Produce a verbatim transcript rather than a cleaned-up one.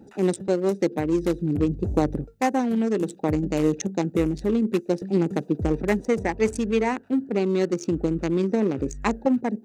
en los Juegos de París dos mil veinticuatro. Cada uno de los cuarenta y ocho campeones olímpicos en la capital francesa recibirá un premio de cincuenta mil dólares a compartir